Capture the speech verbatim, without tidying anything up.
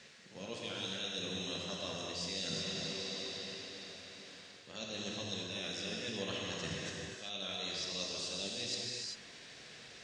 ورفع عن هذه الأمة الخطأ والنسيان، وهذا من فضل الله عز وجل ورحمته. قال عليه الصلاة والسلام: ليس